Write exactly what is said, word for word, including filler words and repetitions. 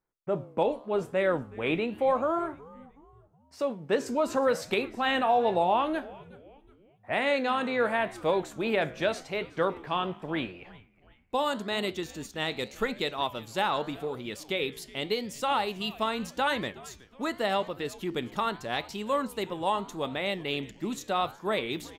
The boat was there waiting for her? So this was her escape plan all along? Hang on to your hats, folks. We have just hit DerpCon three. Bond manages to snag a trinket off of Zhao before he escapes, and inside he finds diamonds. With the help of his Cuban contact, he learns they belong to a man named Gustav Graves,